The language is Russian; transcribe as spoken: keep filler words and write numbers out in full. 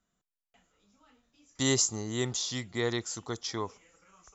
песня ямщик гарик сукачев